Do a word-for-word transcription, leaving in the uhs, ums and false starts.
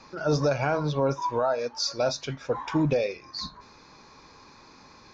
As the Handsworth riots lasted for two days.